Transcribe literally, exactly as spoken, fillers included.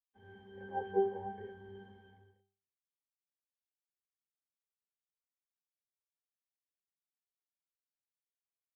and also Colombia.